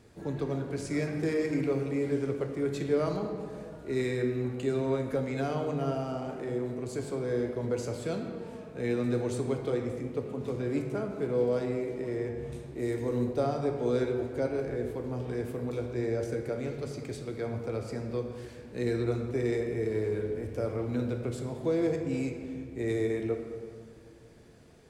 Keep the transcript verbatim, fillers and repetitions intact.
Junto con el presidente y los líderes de los partidos Chile Vamos, eh, quedó encaminado una, eh, un proceso de conversación, eh, donde por supuesto hay distintos puntos de vista, pero hay eh, eh, voluntad de poder buscar eh, formas de fórmulas de acercamiento, así que eso es lo que vamos a estar haciendo eh, durante eh, esta reunión del próximo jueves y eh, lo